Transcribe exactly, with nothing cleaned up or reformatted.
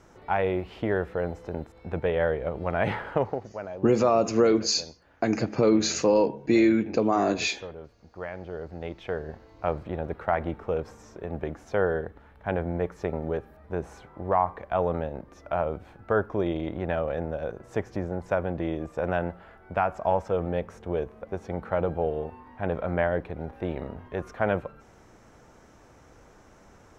I hear, for instance, the Bay Area when I when I Rivard wrote and composed for Beau Dommage. Sort of grandeur of nature, of you know the craggy cliffs in Big Sur, kind of mixing with this rock element of Berkeley, you know, in the sixties and seventies, and then that's also mixed with this incredible kind of American theme. It's kind of